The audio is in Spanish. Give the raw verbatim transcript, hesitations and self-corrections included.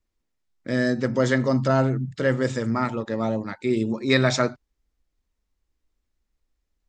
Eh, te puedes encontrar tres veces más lo que vale una aquí. Y en las, al-